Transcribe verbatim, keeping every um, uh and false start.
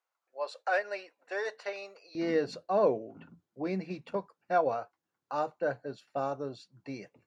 was only thirteen years old when he took power after his father's death.